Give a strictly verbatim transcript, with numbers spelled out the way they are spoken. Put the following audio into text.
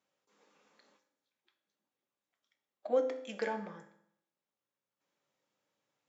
кот игроман